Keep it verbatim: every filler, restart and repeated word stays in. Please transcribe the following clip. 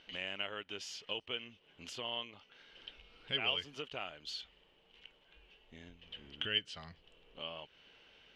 Man, I heard this open and song hey, thousands Willie. of times. And, Great song. Oh.